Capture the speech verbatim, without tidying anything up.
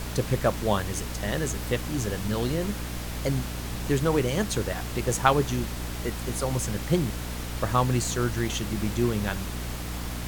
to pick up one? Is it ten? Is it fifty? Is it a million? And there's no way to answer that, because how would you, it, it's almost an opinion for how many surgeries should you be doing on